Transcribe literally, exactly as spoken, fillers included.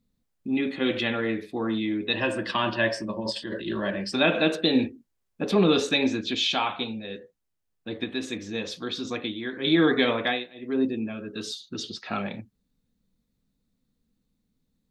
new code generated for you that has the context of the whole script that you're writing. So that that's been that's one of those things that's just shocking that like that this exists versus like a year a year ago. Like I, I really didn't know that this this was coming.